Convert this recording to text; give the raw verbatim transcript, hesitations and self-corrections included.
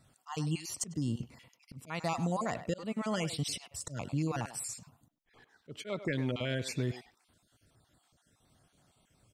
I used to be. You can find out more at building relationships dot U S. Well, Chuck and uh, Ashley,